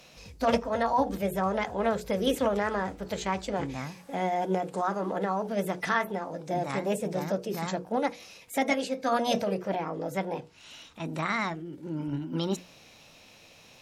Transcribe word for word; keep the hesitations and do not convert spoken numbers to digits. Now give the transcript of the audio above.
Toliko ona obveza, ona, ono što je vislo nama potrošačima e, nad glavom, ona obveza kazna od da, pedeset do sto tisuća kuna, sada više to nije toliko realno, zar ne? Da, ministar